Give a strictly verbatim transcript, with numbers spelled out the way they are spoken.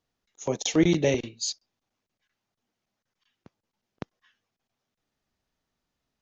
For three days.